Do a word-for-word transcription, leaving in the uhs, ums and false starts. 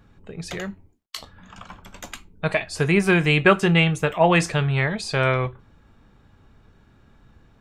things here. Okay, so these are the built-in names that always come here. So